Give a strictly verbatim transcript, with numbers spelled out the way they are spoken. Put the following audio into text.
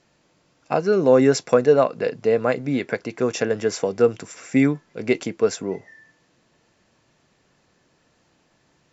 other lawyers pointed out that there might be practical challenges for them to fulfil A gatekeeper's role